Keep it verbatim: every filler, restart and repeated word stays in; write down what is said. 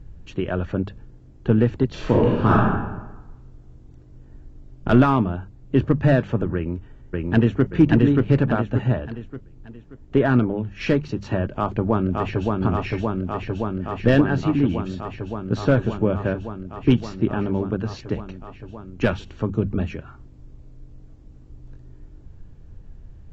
the elephant to lift its foot high. A llama is prepared for the ring and is repeatedly hit about the head. The animal shakes its head after one vicious punch. Then, as he leaves, the circus worker beats the animal with a stick, just for good measure.